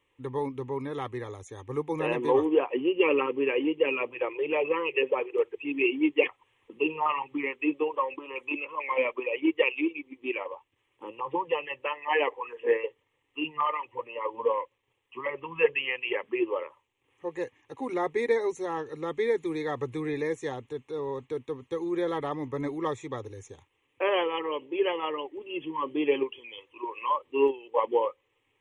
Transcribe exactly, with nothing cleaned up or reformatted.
တပုံတပုံနဲ့လာပေးတာလားဆရာဘယ်လိုပုံစံနဲ့ပေးပါမဟုတ်ဗျအရေးကြလာပေးတာအရေးကြလာပေးတာမေလာဆန်းနဲ့တက်ပြီးတော့တဖြည်းဖြည်းအရေးကြသိန်းငါးထောင်ပေးတယ်သိန်းသုံးထောင်ပေးတယ်သိန်းနှစ်ထောင်ငါးရာပေးတယ်အရေးကြလေးလီပြီးပေးတာပါနောက်ဆုံးကျန်တဲ့တန်းငါးရာခုနှစ်ဆယ်သိန်းငါးထောင်ခုနှစ်ရာကိုတော့ဇူလိုင်သုံးဆယ်တစ်ရက်နေ့ကပေးသွားတာဟုတ်ကဲ့အခုလာပေးတဲ့ဥစ္စာလာပေးတဲ့သူတွေကဘယ်သူတွေလဲဆရာဟိုတဦးတည်းလားဒါမှမဟုတ်ဘယ်နှစ်ဦးလောက်ရှိပါသလဲဆရာအဲ့ဒါကတော့ပေးတာကတော့ဦးကြီးဆုံးကပေးတယ်လို့ထင်တယ်သူတို့နော်သူတို့ဟောပေါ့